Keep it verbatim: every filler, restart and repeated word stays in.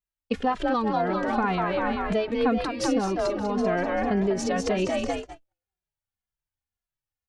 If left longer on fire, they become too soaked in water and lose their taste.